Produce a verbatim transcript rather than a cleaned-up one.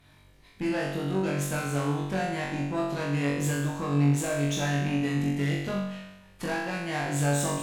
Bila je to dugan stav zalutanja i potrage za duhovnim zavičajem i identitetom, traganja za sopstvenim